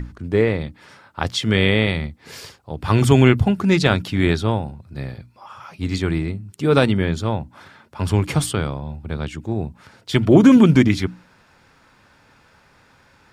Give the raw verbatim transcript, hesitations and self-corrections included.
근데 아침에 어, 방송을 펑크내지 않기 위해서 네, 막 이리저리 뛰어다니면서 방송을 켰어요. 그래가지고 지금 모든 분들이 지금